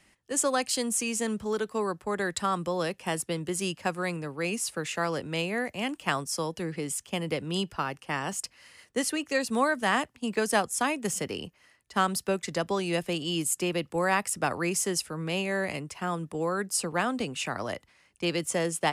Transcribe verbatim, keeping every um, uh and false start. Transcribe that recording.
This election season, political reporter Tom Bullock has been busy covering the race for Charlotte mayor and council through his Candidate Me podcast. This week, there's more of that. He goes outside the city. Tom spoke to W F A E's David Borax about races for mayor and town board surrounding Charlotte. David says that